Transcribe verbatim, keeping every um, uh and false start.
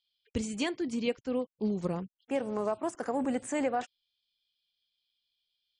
президенту-директору Лувра. Первый мой вопрос: каковы были цели вашего